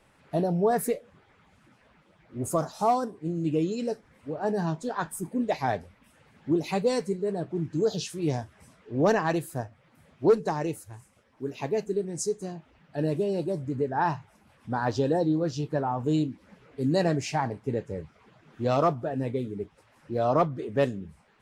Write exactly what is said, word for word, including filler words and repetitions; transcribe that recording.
انا موافق وفرحان اني جاي لك، وانا هطيعك في كل حاجه، والحاجات اللي انا كنت وحش فيها وانا عارفها وانت عارفها، والحاجات اللي انا نسيتها انا جاي اجدد العهد مع جلال وجهك العظيم ان انا مش هعمل كده تاني. يا رب انا جاي لك، يا رب اقبلني،